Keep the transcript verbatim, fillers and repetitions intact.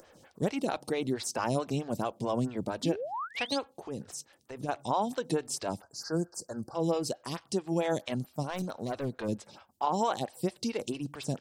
Ready to upgrade your style game without blowing your budget? Check out Quince. They've got all the good stuff, shirts and polos, activewear, and fine leather goods, all at fifty to eighty percent